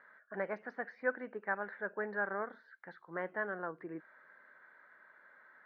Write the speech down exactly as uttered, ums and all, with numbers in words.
En aquesta secció criticava els freqüents errors que es cometen en la utilització